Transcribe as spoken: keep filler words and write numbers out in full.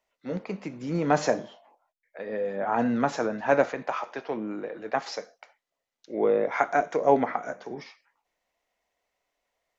ممكن تديني مثل آه، عن مثلا هدف انت حطيته ل- لنفسك وحققته او ما حققتهوش؟